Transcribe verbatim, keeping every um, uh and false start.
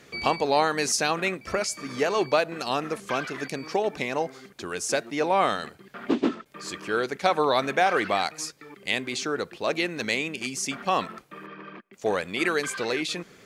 Pump alarm is sounding. Press the yellow button on the front of the control panel to reset the alarm. Secure the cover on the battery box, and be sure to plug in the main A C pump. For a neater installation,